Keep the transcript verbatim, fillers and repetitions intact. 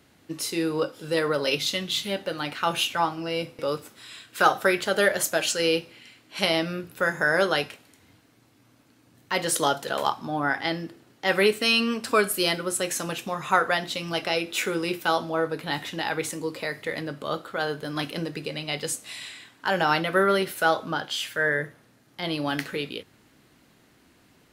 to their relationship and like how strongly both felt for each other, especially him for her. Like, I just loved it a lot more, and everything towards the end was like so much more heart-wrenching. Like, I truly felt more of a connection to every single character in the book rather than like in the beginning. I just, I don't know, I never really felt much for anyone previous.